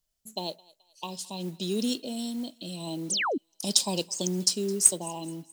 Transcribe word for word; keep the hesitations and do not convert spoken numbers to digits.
that I find beauty in and I try to cling to so that I'm